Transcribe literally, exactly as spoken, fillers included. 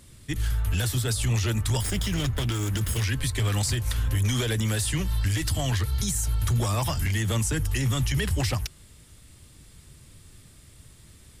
L'association Jeune Thouars fait qu'il ne manque pas de, de projet puisqu'elle va lancer une nouvelle animation, l'étrange Histoire, les vingt-sept et vingt-huit mai prochains.